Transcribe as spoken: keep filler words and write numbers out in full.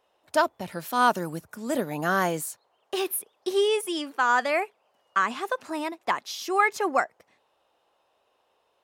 looked up at her father with glittering eyes. It's easy, Father. I have a plan that's sure to work.